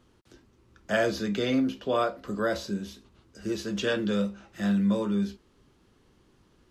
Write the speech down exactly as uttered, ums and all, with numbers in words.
As the game's plot progresses, his agenda and motives